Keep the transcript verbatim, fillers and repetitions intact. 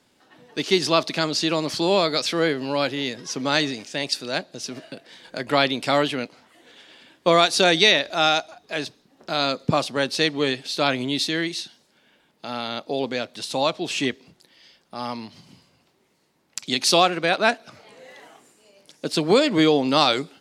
The kids love to come and sit on the floor. I've got three of them right here. It's amazing. Thanks for that. That's a, a great encouragement. All right, so yeah, uh, as uh, Pastor Brad said, we're starting a new series uh, all about discipleship. Um, you excited about that? It's a word we all know,